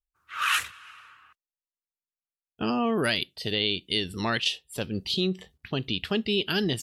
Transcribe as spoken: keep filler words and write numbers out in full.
All right, today is March seventeenth, twenty twenty. On this